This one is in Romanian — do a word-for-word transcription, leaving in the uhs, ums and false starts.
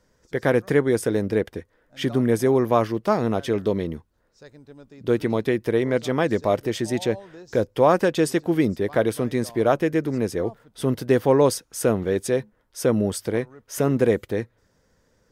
pe care trebuie să le îndrepte și Dumnezeu îl va ajuta în acel domeniu. doi Timotei trei merge mai departe și zice că toate aceste cuvinte care sunt inspirate de Dumnezeu sunt de folos să învețe, să mustre, să îndrepte,